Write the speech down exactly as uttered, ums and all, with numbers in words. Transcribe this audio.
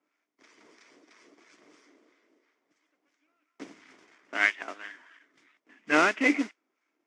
Sorry, Towser. No, I take it.